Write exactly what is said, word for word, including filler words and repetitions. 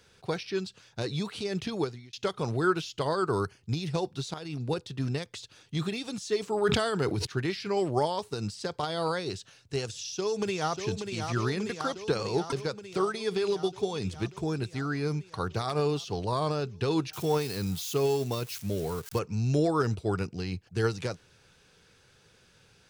questions, uh, you can too, whether you're stuck on where to start or need help deciding what to do next. You can even save for retirement with traditional Roth and S E P I R As. They have so many options. So many if you're into crypto, they've got thirty available coins, Bitcoin, Ethereum, Cardano, Solana, Dogecoin, and so much more. But more importantly, they've got